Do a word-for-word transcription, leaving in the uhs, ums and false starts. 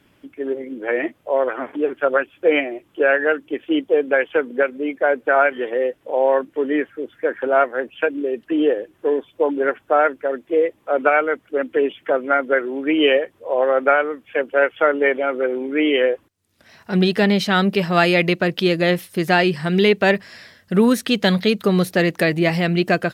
के लिए हैं और हम ये समझते हैं कि अगर किसी पे दहशतगर्दी का चार्ज है और पुलिस उसके खिलाफ एक्शन लेती है तो उसको गिरफ्तार करके अदालत में पेश करना जरूरी है और अदालत से फैसला लेना जरूरी है। अमेरिका ने शाम के हवाई अड्डे पर किए गए फिजाई हमले पर रूस की तनकीद को मुस्तरद कर दिया है। अमेरिका का